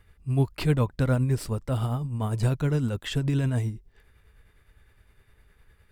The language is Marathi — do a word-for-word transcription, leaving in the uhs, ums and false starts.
मुख्य डॉक्टरांनी स्वतः माझ्याकडं लक्ष दिलं नाही.